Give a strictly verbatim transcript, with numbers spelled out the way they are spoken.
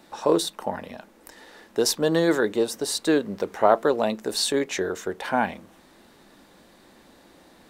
host cornea. This maneuver gives the student the proper length of suture for tying.